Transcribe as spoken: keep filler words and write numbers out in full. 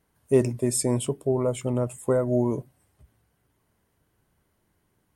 El descenso poblacional fue agudo.